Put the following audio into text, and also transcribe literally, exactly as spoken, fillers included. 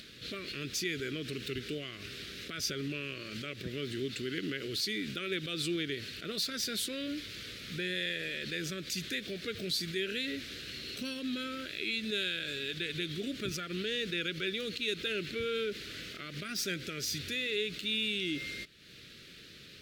pan entier de notre territoire, pas seulement dans la province du Haut-Touélé, mais aussi dans les Bas-Ouélé. Alors ça, ce sont des, des entités qu'on peut considérer comme une, des, des groupes armés, des rébellions qui étaient un peu à basse intensité et qui